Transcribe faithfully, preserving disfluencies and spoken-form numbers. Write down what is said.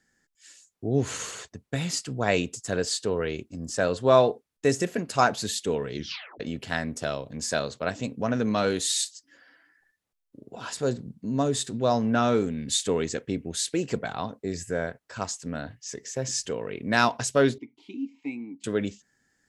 Oof, the best way to tell a story in sales. Well, there's different types of stories that you can tell in sales, but I think one of the most, I suppose, most well-known stories that people speak about is the customer success story. Now, I suppose the key thing to really